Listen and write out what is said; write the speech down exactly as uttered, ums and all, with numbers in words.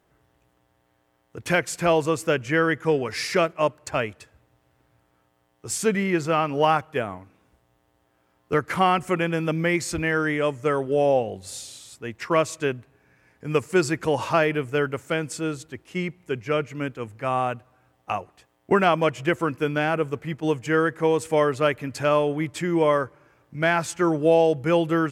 The text tells us that Jericho was shut up tight. The city is on lockdown. They're confident in the masonry of their walls. They trusted in the physical height of their defenses to keep the judgment of God out. We're not much different than that of the people of Jericho, as far as I can tell. We too are master wall builders.